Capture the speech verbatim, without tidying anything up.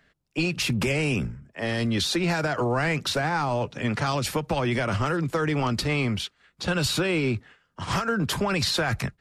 each game. And you see how that ranks out in college football. You got one hundred thirty-one teams. Tennessee, one hundred twenty-second.